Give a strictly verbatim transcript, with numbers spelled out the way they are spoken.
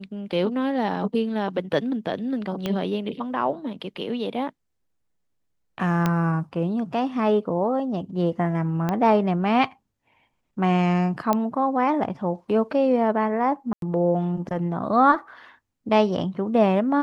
kiểu nói là khuyên là bình tĩnh bình tĩnh, mình còn nhiều thời gian để phấn đấu mà, kiểu kiểu vậy đó. À, kiểu như cái hay của cái nhạc Việt là nằm ở đây nè má, mà không có quá lệ thuộc vô cái uh, ballad mà buồn tình nữa, đa dạng chủ đề lắm á.